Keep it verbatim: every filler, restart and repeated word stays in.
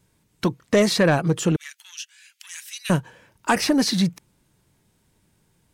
το τέσσερα με τους Ολυμπιακούς, που η Αθήνα άρχισε να συζητεί